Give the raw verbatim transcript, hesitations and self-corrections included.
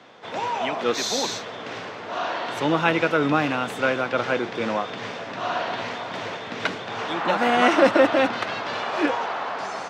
よし、その入り方うまいな。スライダーから入るっていうのは。やべえ